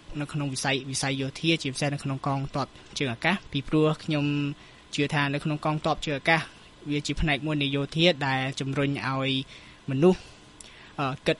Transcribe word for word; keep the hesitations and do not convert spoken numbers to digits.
នៅក្នុងវិស័យវិស័យយោធាជាពិសេសនៅក្នុងកងទ័ពជើងអាកាសពីព្រោះខ្ញុំជឿថានៅក្នុងកងទ័ពជើងអាកាសវាជាផ្នែកមួយនៃយោធាដែលជំរុញឲ្យមនុស្សគិត